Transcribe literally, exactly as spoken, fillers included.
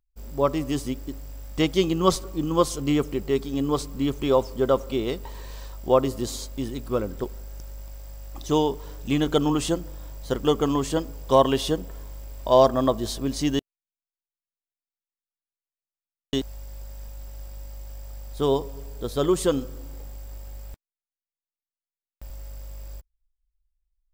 what is this? Taking inverse inverse D F T, taking inverse D F T of Z of k, what is this is equivalent to? So linear convolution, circular convolution, correlation, or none of this. We'll see the. So the solution